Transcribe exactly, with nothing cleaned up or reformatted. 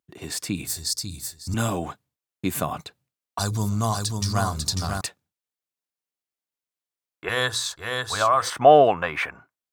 his teeth. His teeth. No, he thought. I will not I will drown not tonight. Yes, yes. We are a small nation.